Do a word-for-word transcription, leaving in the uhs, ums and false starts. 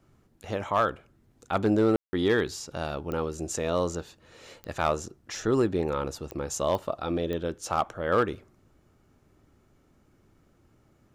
hit hard. I've been doing that for years. Uh, when I was in sales, if if I was truly being honest with myself, I made it a top priority.